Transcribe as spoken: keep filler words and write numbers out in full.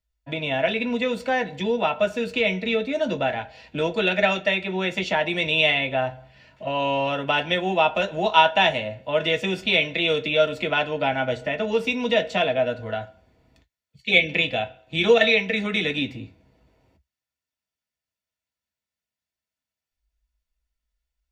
भी नहीं आ रहा, लेकिन मुझे उसका जो वापस से उसकी एंट्री होती है ना दोबारा, लोगों को लग रहा होता है कि वो ऐसे शादी में नहीं आएगा, और बाद में वो वापस वो आता है और जैसे उसकी एंट्री होती है और उसके बाद वो गाना बजता है, तो वो सीन मुझे अच्छा लगा था थोड़ा, उसकी एंट्री का, हीरो वाली एंट्री थोड़ी लगी थी।